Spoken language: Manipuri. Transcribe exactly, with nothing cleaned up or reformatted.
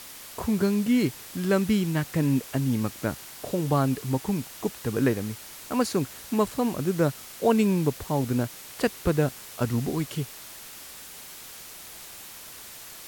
ꯈꯨꯡꯒꯪꯒꯤ ꯂꯝꯕꯤ ꯅꯥꯀꯟ ꯑꯅꯤꯃꯛꯇ ꯈꯣꯡꯕꯥꯟ ꯃꯈꯨꯝ ꯀꯨꯞꯇꯕ ꯂꯩꯔꯝꯃꯤ, ꯑꯃꯁꯨꯡ ꯃꯐꯝ ꯑꯗꯨꯗ ꯑꯣꯅꯤꯡꯕ ꯐꯥꯎꯗꯨꯅ ꯆꯠꯄꯗ ꯑꯔꯨꯕ ꯑꯣꯏꯈꯤ꯫